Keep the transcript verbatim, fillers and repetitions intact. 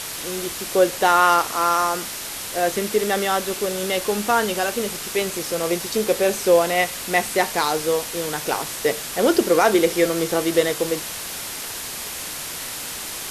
in difficoltà, a eh, sentirmi a mio agio con i miei compagni, che alla fine, se ci pensi, sono venticinque persone messe a caso in una classe. È molto probabile che io non mi trovi bene con